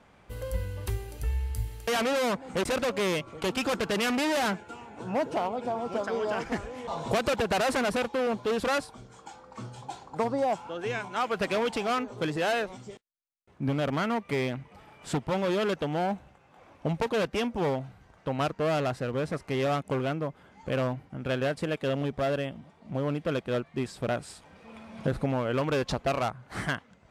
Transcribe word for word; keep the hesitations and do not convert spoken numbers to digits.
Hey, amigo, ¿es cierto que, que Kiko te tenía envidia? Mucha, mucha, mucha, mucha, mucha. ¿Cuánto te tardas en hacer tu, tu disfraz? Dos días. Dos días. No, pues te quedó muy chingón. Felicidades. De un hermano que, supongo yo, le tomó un poco de tiempo tomar todas las cervezas que llevan colgando, pero en realidad sí le quedó muy padre, muy bonito le quedó el disfraz. Es como el hombre de chatarra.